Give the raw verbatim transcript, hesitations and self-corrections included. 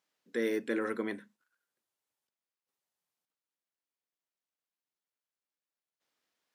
Te, te lo recomiendo.